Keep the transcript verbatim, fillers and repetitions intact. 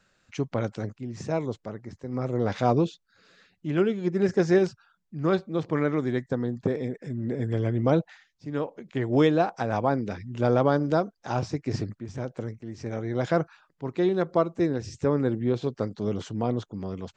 para tranquilizarlos, para que estén más relajados. Y lo único que tienes que hacer es no es, no es ponerlo directamente en, en, en el animal, sino que huela a lavanda. La lavanda hace que se empiece a tranquilizar, a relajar, porque hay una parte en el sistema nervioso, tanto de los humanos como de los